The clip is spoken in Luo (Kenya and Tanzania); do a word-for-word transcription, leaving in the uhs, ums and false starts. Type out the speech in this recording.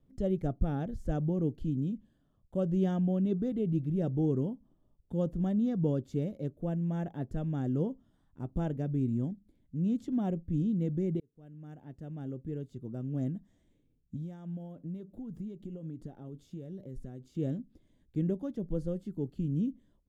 tarik apar saa aboro okinyi. Kodh yamo ne bede digri aboro. Koth manie boche e kwan mar atamalo apar gabiriyo. Ng'ich mar pi ne bede e kwan mar atamalo piero ochiko gang'wen. Yamo ne kuthi e kilomita auchiel e saa achiel. Kendo kochopo saa ochiko okinyi,